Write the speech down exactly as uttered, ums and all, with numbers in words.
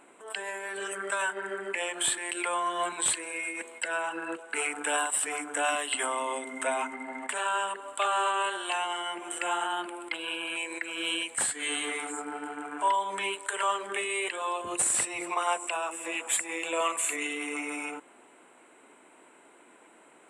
Delta, Epsilon, Zeta, Beta, Theta, Iota, Kappa, Lambda, Mini, Xi, Omicron, Piro, Sigma, Tau, Epsilon, Phi.